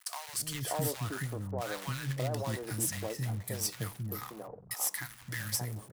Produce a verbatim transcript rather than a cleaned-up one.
almost keeps flooding. I wanted to be quite the same thing because, you know, it's kind of embarrassing.